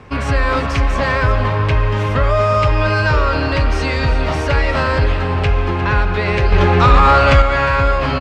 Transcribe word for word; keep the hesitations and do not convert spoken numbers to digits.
Town to town, from London to Taiwan, I've been all around.